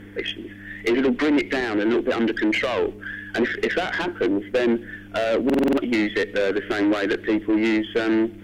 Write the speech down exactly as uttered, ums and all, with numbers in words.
It'll bring it down a little bit under control. And if, if that happens, then uh, we will not use it uh, the same way that people use um,